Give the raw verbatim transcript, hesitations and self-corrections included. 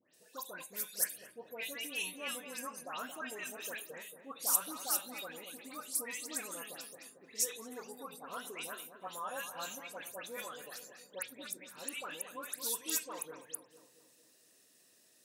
तो कंप्लीट वो कहते हैं कि इंडिया में जो लोग दान पर निर्भर करते हैं वो साधु साधु बने क्योंकि वो स्पिरिचुअल होना चाहते हैं, इसलिए उन लोगों को दान देना हमारा धार्मिक कर्तव्य माना जाता है। जबकि जो भिखारी पाने वो सोशल प्रॉब्लम है।